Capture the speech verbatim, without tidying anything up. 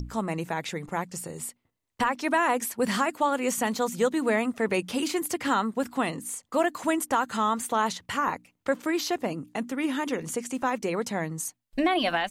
ethical manufacturing practices. Pack your bags with high-quality essentials you'll be wearing for vacations to come with Quince. Go to quince.com slash pack for free shipping and three sixty-five day returns. Many of us